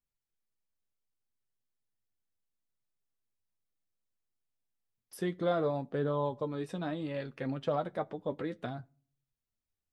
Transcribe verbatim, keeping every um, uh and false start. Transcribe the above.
Sí, claro, pero como dicen ahí, el que mucho abarca, poco aprieta.